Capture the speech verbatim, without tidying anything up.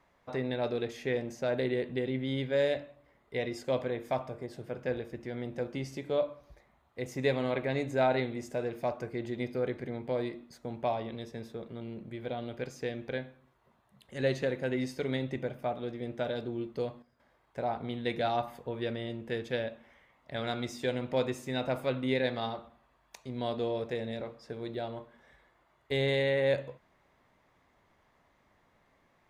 nell'adolescenza, lei le, le rivive e riscopre il fatto che suo fratello è effettivamente autistico e si devono organizzare in vista del fatto che i genitori prima o poi scompaiono, nel senso non vivranno per sempre, e lei cerca degli strumenti per farlo diventare adulto, tra mille gaffe ovviamente, cioè è una missione un po' destinata a fallire ma in modo tenero, se vogliamo. E